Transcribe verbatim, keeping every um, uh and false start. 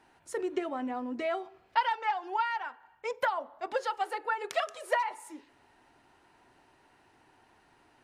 Você me deu o anel, não deu? Era meu, não era? Então, eu podia fazer com ele o que eu quisesse!